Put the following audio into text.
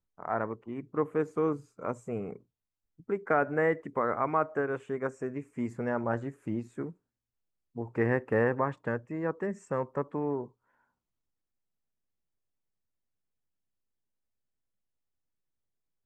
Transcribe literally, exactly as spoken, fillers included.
Caramba, que professores, assim, complicado, né? Tipo, a, a matéria chega a ser difícil, né? A mais difícil, porque requer bastante atenção, tanto.